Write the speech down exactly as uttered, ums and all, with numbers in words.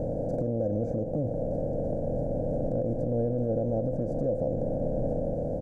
til nærme slutten. Det er ikke noe jeg vil gjøre med det første i hvert fall.